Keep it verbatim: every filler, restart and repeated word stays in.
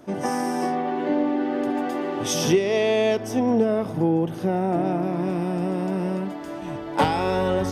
Als je te naar goed gaat.